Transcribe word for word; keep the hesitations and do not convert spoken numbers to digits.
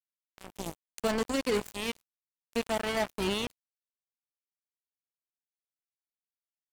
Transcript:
Cuando tuve que decidir qué carrera seguir,